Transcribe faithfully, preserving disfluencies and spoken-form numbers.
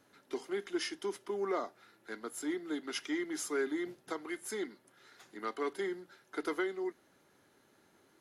תוכנית לשיתוף פעולה. הם מציעים למשקיעים ישראלים תמריצים. עם הפרטים, כתבנו